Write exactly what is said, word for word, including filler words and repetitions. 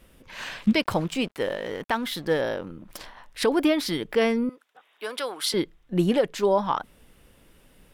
对恐惧的当时的守护天使跟勇者武士离了桌哈。